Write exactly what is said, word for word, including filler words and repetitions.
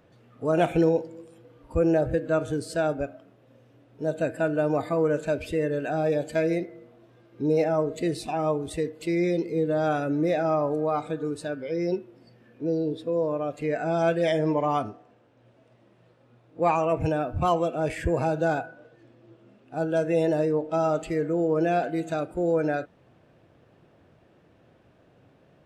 ونحن كنا في الدرس السابق نتكلم حول تفسير الآيتين مئة وتسعة وستين إلى مئة وواحد وسبعين من سورة آل عمران، وعرفنا فضل الشهداء الذين يقاتلون لتكون